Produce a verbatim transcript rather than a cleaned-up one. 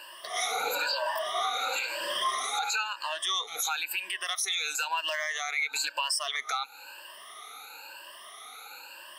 अच्छा, जो मुखालिफिन की तरफ से जो इल्जाम लगाए जा रहे हैं कि पिछले पाँच साल में काम